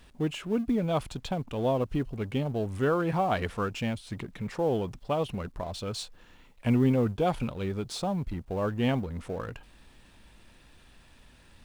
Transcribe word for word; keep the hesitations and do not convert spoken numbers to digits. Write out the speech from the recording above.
which would be enough to tempt a lot of people to gamble very high for a chance to get control of the plasmoid process, and we know definitely that some people are gambling for it.